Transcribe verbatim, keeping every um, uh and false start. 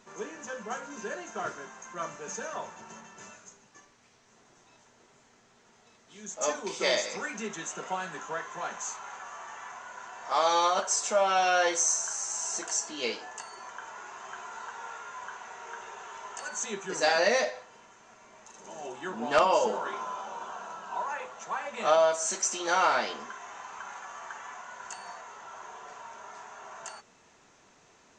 Cleans and brightens any carpet from Bissell. Use two okay. of those three digits to find the correct price. Uh, let's try sixty-eight. Let's see if you're Is that right. it? Oh, you're wrong. No. Sorry. All right, try again. Uh, sixty-nine.